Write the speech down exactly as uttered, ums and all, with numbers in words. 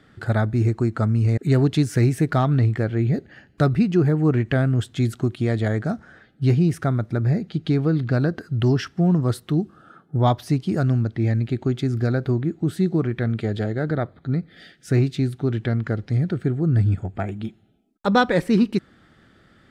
खराबी है, कोई कमी है या वो चीज़ सही से काम नहीं कर रही है, तभी जो है वो रिटर्न उस चीज़ को किया जाएगा। यही इसका मतलब है कि केवल गलत दोषपूर्ण वस्तु वापसी की अनुमति, यानी कि कोई चीज़ गलत होगी उसी को रिटर्न किया जाएगा। अगर आप अपने सही चीज़ को रिटर्न करते हैं तो फिर वो नहीं हो पाएगी। अब आप ऐसे ही